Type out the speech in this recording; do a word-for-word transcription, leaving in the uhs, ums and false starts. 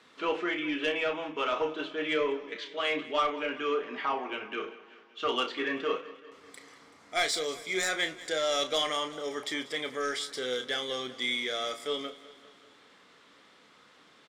Feel free to use any of them, but I hope this video explains why we're going to do it and how we're going to do it. So let's get into it. Alright, so if you haven't uh, gone on over to Thingiverse to download the uh, filament